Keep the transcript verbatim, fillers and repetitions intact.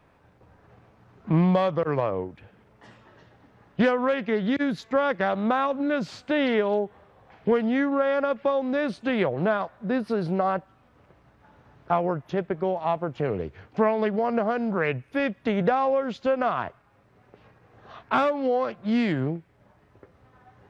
Motherlode. Eureka, you struck a mountain of steel when you ran up on this deal. Now, this is not our typical opportunity. For only one hundred fifty dollars tonight, I want you